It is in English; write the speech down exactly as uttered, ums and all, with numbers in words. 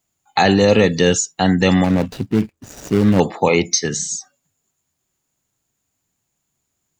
Aleriades and the monotypic Sinopoetes.